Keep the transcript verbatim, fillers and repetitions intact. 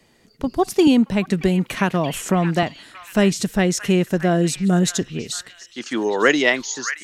But what's the impact of being cut off from that face-to-face care for those most at risk? If you're already anxious,